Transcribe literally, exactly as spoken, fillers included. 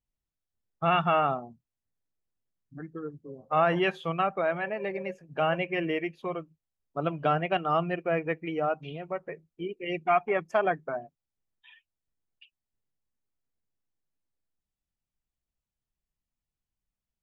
हाँ हाँ, बिल्कुल बिल्कुल, हाँ ये सुना तो है मैंने, लेकिन इस गाने के लिरिक्स और मतलब गाने का नाम मेरे को एग्जैक्टली याद नहीं है, बट ठीक है, ये काफी अच्छा लगता है।